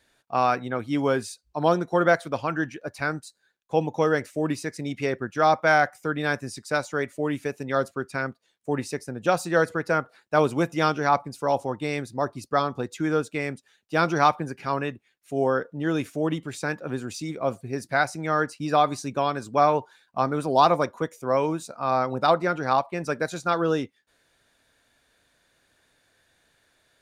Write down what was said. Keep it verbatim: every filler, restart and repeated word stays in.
Uh, you know, he was among the quarterbacks with one hundred attempts. Colt McCoy ranked forty-sixth in E P A per dropback, thirty-ninth in success rate, forty-fifth in yards per attempt, forty-sixth in adjusted yards per attempt. That was with DeAndre Hopkins for all four games. Marquise Brown played two of those games. DeAndre Hopkins accounted for nearly forty percent of his receive of his passing yards. He's obviously gone as well. Um, it was a lot of like quick throws. Uh, without DeAndre Hopkins, like that's just not really